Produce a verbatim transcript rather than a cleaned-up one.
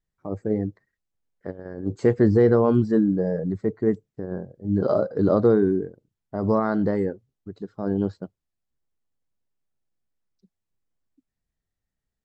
حرفيا. آه، انت شايف ازاي ده رمز ل- لفكرة آه، ان الق- القدر عبارة عن دايرة بتلف حوالين نفسها.